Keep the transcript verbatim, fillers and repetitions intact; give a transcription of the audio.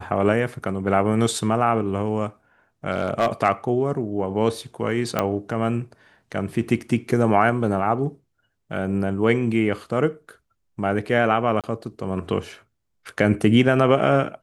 حواليا، فكانوا بيلعبوا نص ملعب اللي هو آه، اقطع كور وباصي كويس، او كمان كان في تكتيك كده معين بنلعبه، ان الوينج يخترق بعد كده يلعب على خط ال تمنتاشر. فكان تجيلي انا بقى